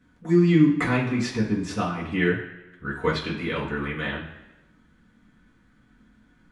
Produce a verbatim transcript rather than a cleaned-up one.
"Will you kindly step inside here?" requested the elderly man.